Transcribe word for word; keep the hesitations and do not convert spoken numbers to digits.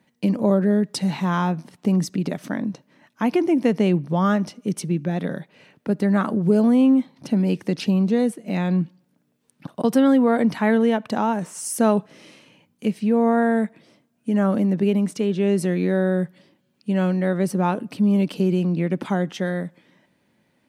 in order to have things be different. I can think that they want it to be better, but they're not willing to make the changes, and ultimately we're entirely up to us. So if you're, you know, in the beginning stages, or you're, you know, nervous about communicating your departure,